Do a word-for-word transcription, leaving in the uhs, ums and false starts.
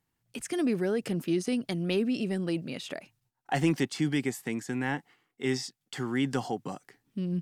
it's going to be really confusing and maybe even lead me astray. I think the two biggest things in that is to read the whole book. Mm.